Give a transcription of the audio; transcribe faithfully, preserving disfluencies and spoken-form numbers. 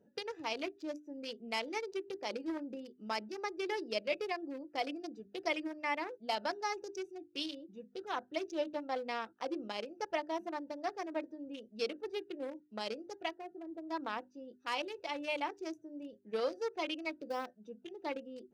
జుట్టును హైలైట్ చేస్తుంది. నల్లని జుట్టు కలిగి ఉండి మధ్య మధ్యలో ఎర్రటి రంగు కలిగిన జుట్టు కలిగి ఉన్నారా? లవంగాలతో చేసిన టీ జుట్టుకు అప్లై చేయటం వలన అది మరింత ప్రకాశవంతంగా కనబడుతుంది. ఎరుపు జుట్టును మరింత ప్రకాశవంతంగా మార్చి హైలైట్ అయ్యేలా చేస్తుంది. రోజు కడిగినట్టుగా జుట్టును కడిగి